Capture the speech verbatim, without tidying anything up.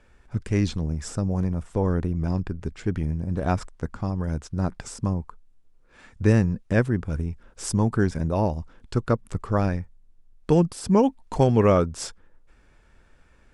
Occasionally someone in authority mounted the tribune and asked the comrades not to smoke. Then everybody, smokers and all, took up the cry, "Don't smoke, comrades!"